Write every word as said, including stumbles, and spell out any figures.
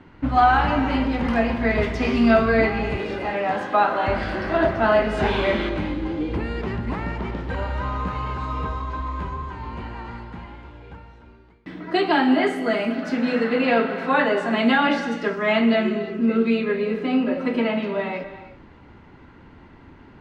Vlog, and thank you everybody for taking over the, I don't know, spotlight while I just sit here. Click on this link to view the video before this, and I know it's just a random movie review thing, but click it anyway.